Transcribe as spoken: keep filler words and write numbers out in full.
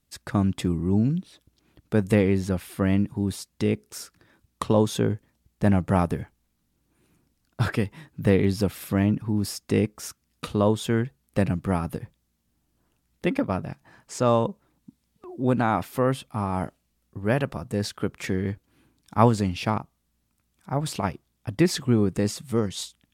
come to ruins, but there is a friend who sticks closer than a brother. Okay, there is a friend who sticks closer than a brother. Think about that. So when I first uh, read about this scripture, I was in shock. I was like, I disagree with this verse.